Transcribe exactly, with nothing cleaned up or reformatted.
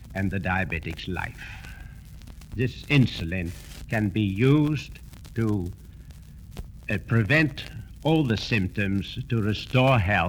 and the diabetic's life. This insulin can be used to uh, prevent all the symptoms, to restore health.